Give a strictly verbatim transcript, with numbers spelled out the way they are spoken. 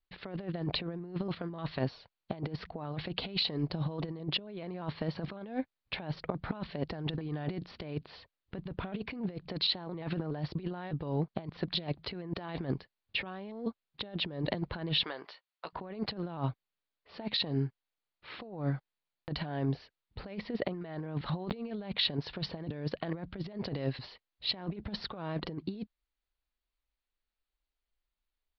further than to removal from office, and disqualification to hold and enjoy any office of honor, trust, or profit under the United States, but the party convicted shall nevertheless be liable and subject to indictment, trial, judgment, and punishment, according to law. Section four. The times, places, and manner of holding elections for senators and representatives shall be prescribed in each